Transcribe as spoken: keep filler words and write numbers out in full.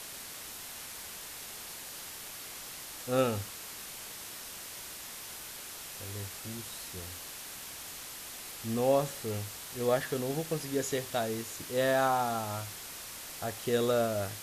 Ah, Pelefúcia. Nossa, eu acho que eu não vou conseguir acertar esse. É a. Aquela.